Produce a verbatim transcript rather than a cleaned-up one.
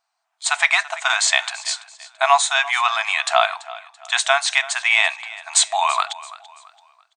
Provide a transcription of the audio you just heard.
So forget the first sentence, and I'll serve you a linear tale. Just don't skip to the end and spoil it.